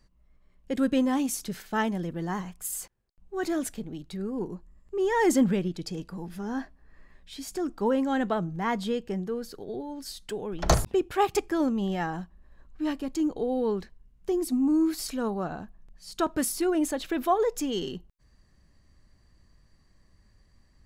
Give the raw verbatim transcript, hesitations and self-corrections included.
It would be nice to finally relax. What else can we do? Mia isn't ready to take over. She's still going on about magic and those old stories. Be practical, Mia. We are getting old. Things move slower. Stop pursuing such frivolity.